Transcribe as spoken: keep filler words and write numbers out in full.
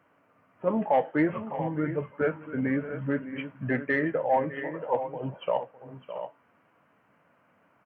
Some copies come with a press release which detailed all sorts of fun stuff.